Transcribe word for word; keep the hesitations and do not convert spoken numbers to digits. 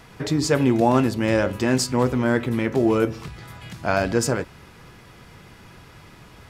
two seventy-one is made out of dense North American maple wood. Uh, it does have a